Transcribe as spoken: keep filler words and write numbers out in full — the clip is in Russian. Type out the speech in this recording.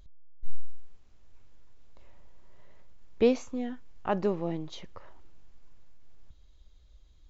песня одуванчик.